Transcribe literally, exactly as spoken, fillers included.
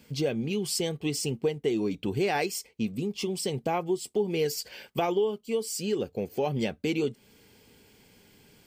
de mil cento e cinquenta e oito reais e vinte e um centavos por mês, valor que oscila conforme a periodicidade